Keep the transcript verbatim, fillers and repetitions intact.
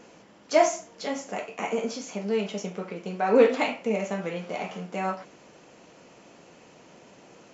just just like I I just have no interest in procreating but I would like to have somebody that I can tell